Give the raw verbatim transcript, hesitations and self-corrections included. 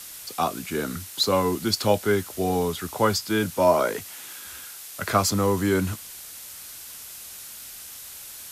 at the gym. So this topic was requested by a Casanovian.